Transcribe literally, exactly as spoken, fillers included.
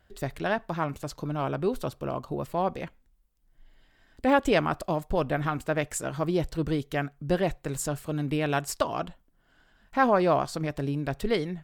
utvecklare på Halmstads kommunala bostadsbolag H F A B. Det här temat av podden Halmstad växer har vi gett rubriken Berättelser från en delad stad. Här har jag, som heter Linda Thulin,